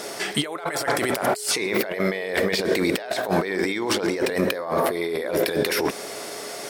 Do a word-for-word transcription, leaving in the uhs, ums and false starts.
Hi haurà més activitats? Sí, farem més, més activitats. Com bé dius, el dia trenta vam fer el trenta surt.